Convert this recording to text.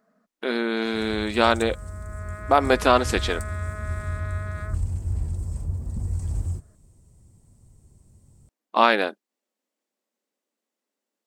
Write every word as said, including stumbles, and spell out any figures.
Ee, yani ben Metehan'ı seçerim. Aynen.